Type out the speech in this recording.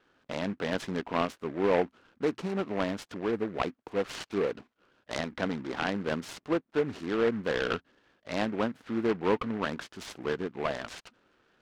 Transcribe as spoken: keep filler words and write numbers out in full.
and passing across the world, they came at last to where the white cliffs stood, and coming behind them split them here and there, and went through their broken ranks to Slid at last.